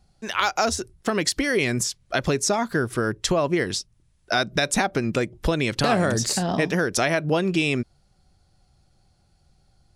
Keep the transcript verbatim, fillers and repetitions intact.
I, I was, from experience, I played soccer for twelve years. Uh, that's happened like plenty of times. That hurts. Oh. It hurts. I had one game.